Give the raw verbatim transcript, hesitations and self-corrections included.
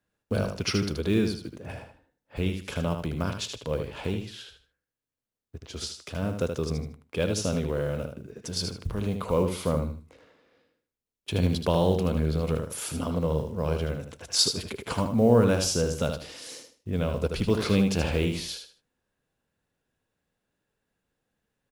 well, the truth of it is, hate cannot be matched by hate. It just can't. That doesn't get us anywhere. And there's a brilliant quote from James Baldwin, who's another phenomenal writer, and it's, it more or less says that, you know, that people cling to hate